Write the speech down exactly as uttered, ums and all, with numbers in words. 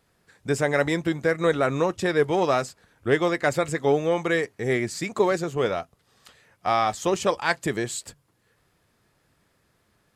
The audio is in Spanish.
de sangramiento interno en la noche de bodas, luego de casarse con un hombre eh, cinco veces su edad. Uh, social activist